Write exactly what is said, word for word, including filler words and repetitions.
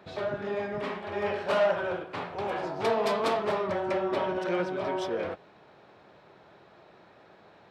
خلاص ما تمشي